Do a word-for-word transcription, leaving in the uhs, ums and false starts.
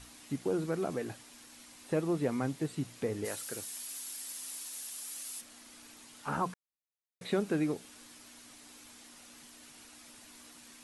Si puedes verla, vela. Cerdos, diamantes y peleas, creo. Ah, ok. Te digo,